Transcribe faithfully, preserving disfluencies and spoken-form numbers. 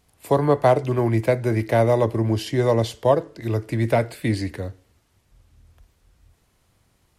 Forma part d'una unitat dedicada a la promoció de l'esport i l'activitat física.